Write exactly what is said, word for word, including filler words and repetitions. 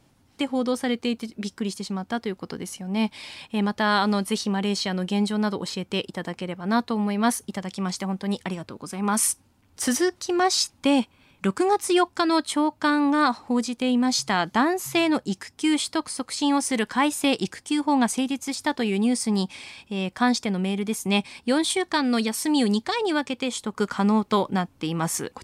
って報道されていてびっくりしてしまったということですよね。えー、またあのぜひマレーシアの現状など教えていただければなと思います。いただきまして本当にありがとうございます。続きましてろくがつよっかの朝刊が報じていました男性の育休取得促進をする改正育休法が成立したというニュースに、えー、関してのメールですね。よんしゅうかんの休みをにかいに分けて取得可能となっています。こ